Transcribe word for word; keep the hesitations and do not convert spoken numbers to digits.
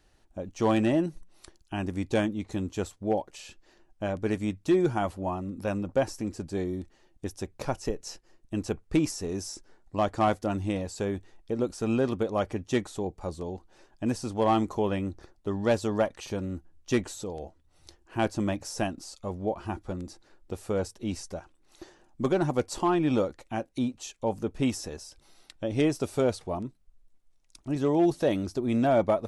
uh, join in, and if you don't, you can just watch. Uh, but if you do have one, then the best thing to do is to cut it into pieces like I've done here, so it looks a little bit like a jigsaw puzzle, and this is what I'm calling the resurrection jigsaw, how to make sense of what happened the first Easter. We're going to have a tiny look at each of the pieces. Uh, here's the first one. These are all things that we know about the